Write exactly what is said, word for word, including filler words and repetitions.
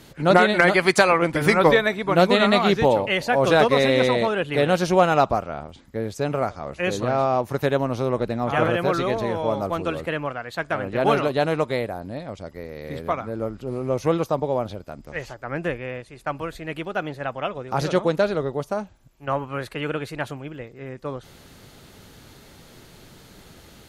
No, no, tiene, no hay no, que fichar a los veinticinco. No tienen equipo. No ninguno, tienen ¿no? equipo. Exacto, o sea, todos que, ellos son jugadores libres. Que no se suban a la parra, que estén rajados. Que ya es. ofreceremos nosotros lo que tengamos ya que ofrecer si quieren seguir jugando al cuánto fútbol. Les queremos dar, exactamente. Bueno, ya, bueno. no es lo, ya no es lo que eran, ¿eh? O sea que los, los sueldos tampoco van a ser tantos. Exactamente, que si están por, sin equipo también será por algo. Digo ¿Has yo, hecho ¿no? cuentas de lo que cuesta? No, pues es que yo creo que es inasumible, eh, todos.